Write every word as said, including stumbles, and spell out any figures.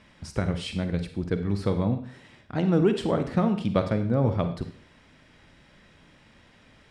starał się nagrać płytę bluesową. I'm a rich white honky, but I know how to